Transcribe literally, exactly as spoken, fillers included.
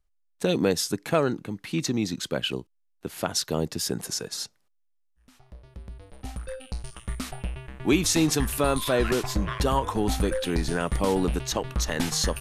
Don't miss the current computer music special, The Fast Guide to Synthesis. We've seen some firm favourites and dark horse victories in our poll of the top ten software